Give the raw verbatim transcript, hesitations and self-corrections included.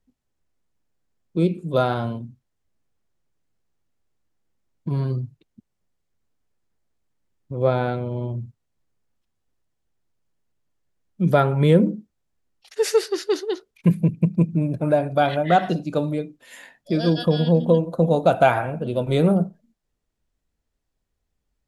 Quýt vàng. Ừm, vàng. Vàng miếng. Đang đang vàng đang đắt thì chỉ có miếng, chứ không không không Ừm, không không có cả tảng, chỉ có miếng thôi.